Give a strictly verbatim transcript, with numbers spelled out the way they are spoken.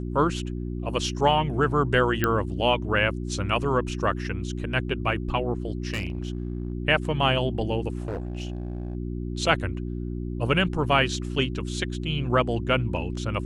First, of a strong river barrier of log rafts and other obstructions connected by powerful chains, half a mile below the forts. Second, of an improvised fleet of sixteen rebel gunboats and a